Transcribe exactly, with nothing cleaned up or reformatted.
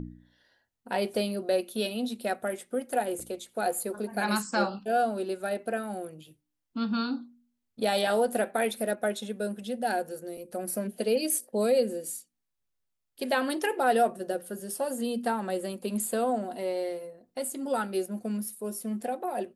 Aí tem o back-end, que é a parte por trás, que é tipo, ah, se eu A clicar nesse programação. botão, ele vai para onde? Uhum. E aí a outra parte, que era a parte de banco de dados, né? Então são três coisas que dá muito trabalho, óbvio, dá para fazer sozinho e tal, mas a intenção é, é simular mesmo como se fosse um trabalho.